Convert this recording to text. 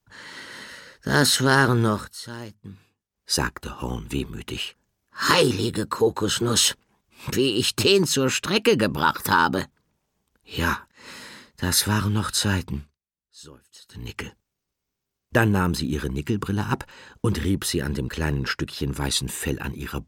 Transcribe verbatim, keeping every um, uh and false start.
Das waren noch Zeiten, sagte Horn wehmütig. Heilige Kokosnuss, wie ich den zur Strecke gebracht habe. Ja, das waren noch Zeiten, seufzte Nickel. Dann nahm sie ihre Nickelbrille ab und rieb sie an dem kleinen Stückchen weißen Fell an ihrer